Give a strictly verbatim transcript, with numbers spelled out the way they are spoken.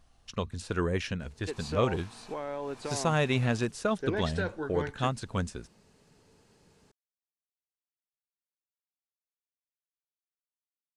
consideration of distant itself, motives, society on. has itself the to blame for the consequences.